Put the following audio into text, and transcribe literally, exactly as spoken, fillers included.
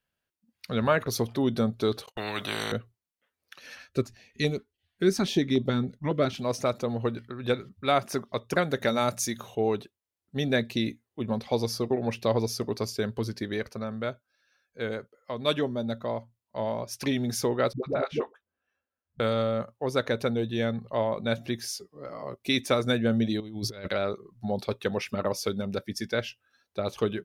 hogy a Microsoft úgy döntött, hogy tehát én összességében globálisan azt láttam, hogy ugye látszik, a trendeken látszik, hogy mindenki úgymond hazaszorul, most a hazaszorult azt ilyen pozitív értelemben. A, nagyon mennek a, a streaming szolgáltatások. Hozzá kell tenni, hogy ilyen a Netflix a kétszáznegyven millió userrel mondhatja most már azt, hogy nem deficites. Tehát, hogy